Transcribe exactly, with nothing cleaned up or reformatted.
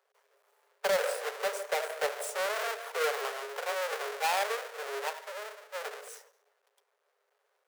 Presso questa stazione fermano treni locali e rapidi bus.